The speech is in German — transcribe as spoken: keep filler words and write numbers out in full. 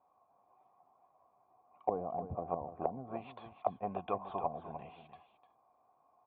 Euer Einfall war auf lange Sicht am Ende doch zu Hause nicht.